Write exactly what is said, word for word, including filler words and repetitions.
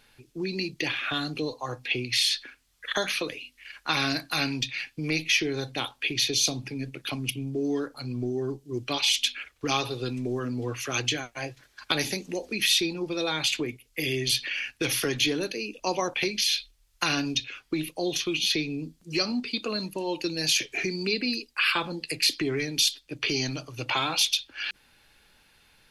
We need to handle our peace carefully uh, and make sure that that peace is something that becomes more and more robust rather than more and more fragile. And I think what we've seen over the last week is the fragility of our peace. And we've also seen young people involved in this who maybe haven't experienced the pain of the past.